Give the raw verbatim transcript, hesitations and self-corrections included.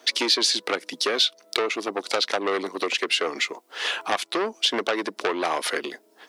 ασκήσεις τις πρακτικές, τόσο θα αποκτάς καλό έλεγχο των σκέψεών σου. Αυτό συνεπάγεται πολλά ωφέλη.